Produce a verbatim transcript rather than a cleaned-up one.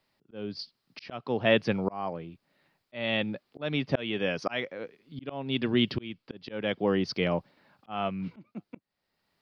those chuckleheads in Raleigh. And let me tell you this, I uh, you don't need to retweet the Joe Deck worry scale. Um,